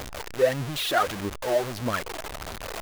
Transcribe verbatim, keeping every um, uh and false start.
Then he shouted with all his might,